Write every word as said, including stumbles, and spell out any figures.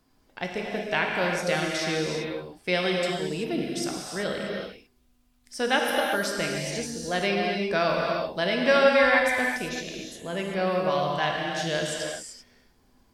I think that that goes down to failing to believe in yourself, really. So that's the first thing, is just letting go. Letting go of your expectations, letting go of all of that, and just